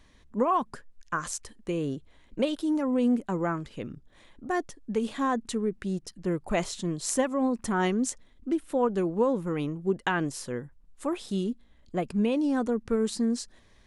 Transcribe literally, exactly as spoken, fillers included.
"Rock?" asked they, making a ring around him, but they had to repeat their question several times before the Wolverine would answer, for he, like many other persons,